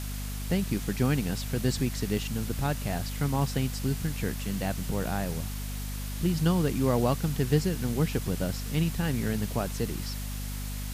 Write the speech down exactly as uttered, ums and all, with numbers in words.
Thank you for joining us for this week's edition of the podcast from All Saints Lutheran Church in Davenport, Iowa. Please know that you are welcome to visit and worship with us anytime you're in the Quad Cities.